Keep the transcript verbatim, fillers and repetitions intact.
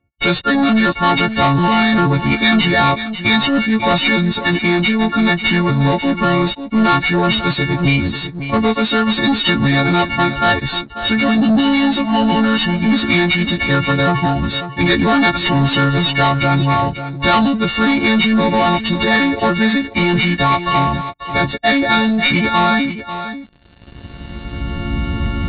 Just bring up your project online with the Angie app, answer a few questions, and Angie will connect you with local pros who match your specific needs. Or book a service instantly at an upfront price. So join the millions of homeowners who use Angie to care for their homes and get your next home service job done well. Download the free Angie mobile app today or visit Angie dot com. That's A N G I.